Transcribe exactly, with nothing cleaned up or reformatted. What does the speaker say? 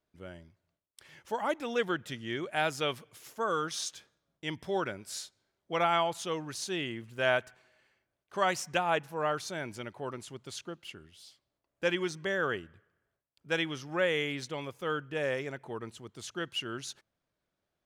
vain. For I delivered to you as of first importance what I also received, that Christ died for our sins in accordance with the Scriptures, that he was buried, that he was raised on the third day in accordance with the Scriptures,